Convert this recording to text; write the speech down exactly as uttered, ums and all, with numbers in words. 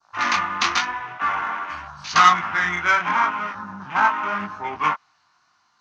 Something that happened, happened for the